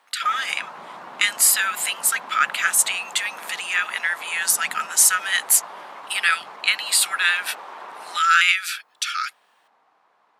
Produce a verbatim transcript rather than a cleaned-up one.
time. And so things like podcasting, doing video interviews like on the summits, you know, any sort of live talk